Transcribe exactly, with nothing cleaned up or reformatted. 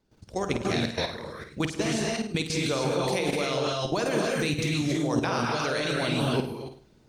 porting category, which then makes you go, okay, well, whether they do or not, whether anyone